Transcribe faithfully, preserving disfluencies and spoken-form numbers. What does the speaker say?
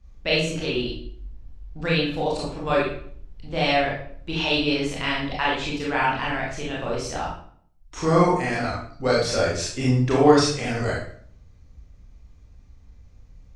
basically reinforce or promote their behaviors and attitudes around anorexia nervosa. Pro-ana websites endorse anorexia.